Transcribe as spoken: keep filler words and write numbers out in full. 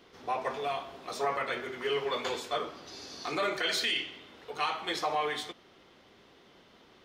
బాపట్ల నసరాపేట ఇంకొక వీళ్ళు కూడా అందరూ వస్తారు. అందరం కలిసి ఒక ఆత్మీయ సమావేశం